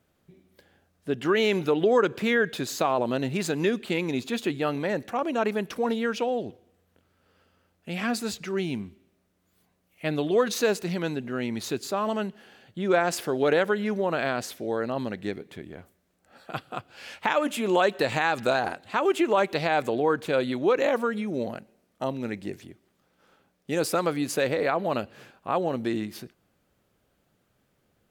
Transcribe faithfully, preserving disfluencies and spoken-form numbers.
the dream, the Lord appeared to Solomon, and he's a new king, and he's just a young man, probably not even twenty years old. And he has this dream. And the Lord says to him in the dream, he said, Solomon, you ask for whatever you want to ask for, and I'm going to give it to you. How would you like to have that? How would you like to have the Lord tell you, whatever you want, I'm going to give you? You know, some of you say, hey, I want to I want to be